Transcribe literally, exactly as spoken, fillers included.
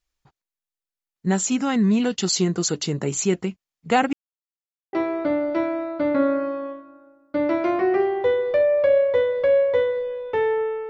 Nacido en mil ochocientos ochenta y siete, Garvey